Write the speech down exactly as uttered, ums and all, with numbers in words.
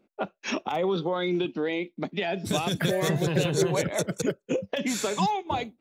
I was wearing the drink. My dad's popcorn was everywhere. And he's like, oh my